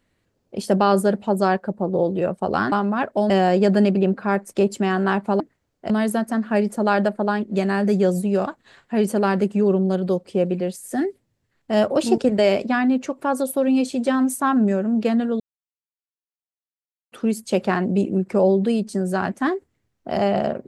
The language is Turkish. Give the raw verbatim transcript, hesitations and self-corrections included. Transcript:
İşte bazıları pazar kapalı oluyor falan var. On, e, ya da ne bileyim kart geçmeyenler falan. Onlar zaten haritalarda falan genelde yazıyor. Haritalardaki yorumları da okuyabilirsin. E, o Hı. şekilde yani çok fazla sorun yaşayacağını sanmıyorum. Genel olarak turist çeken bir ülke olduğu için zaten e,